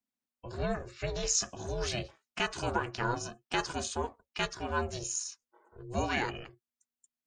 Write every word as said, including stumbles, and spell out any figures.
Rue Félix Rouget, quatre-vingt-quinze, quatre cent quatre-vingt-dix Vauréal